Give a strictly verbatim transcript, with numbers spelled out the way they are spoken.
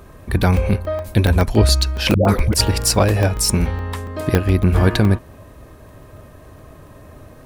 Gedanken. In deiner Brust schlagen plötzlich zwei Herzen. Wir reden heute mit